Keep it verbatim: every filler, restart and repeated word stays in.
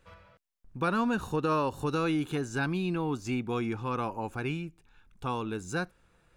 به نام خدا، خدایی که زمین و زیبایی ها را آفرید تا لذت